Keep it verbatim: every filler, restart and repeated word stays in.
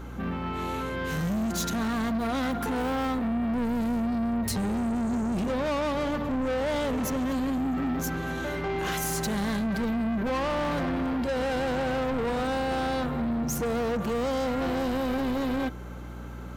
Each time I come into your presence, I stand in wonder once again.